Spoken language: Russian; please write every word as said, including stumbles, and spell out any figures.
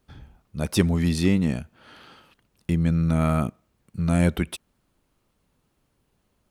на тему везения, именно на эту тему.